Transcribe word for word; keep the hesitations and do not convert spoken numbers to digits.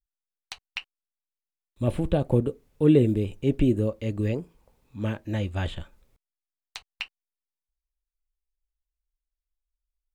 Mafuta kod olembe ipidho e gweng' ma Naivasha.